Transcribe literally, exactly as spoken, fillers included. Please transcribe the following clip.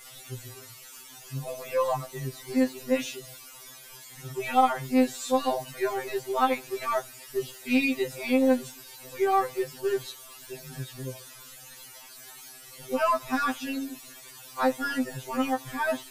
But we are is his mission. We are his salt. We are his light. We are his feet, his hands. We are his lips in this world. When our passion, I find this, when our passion,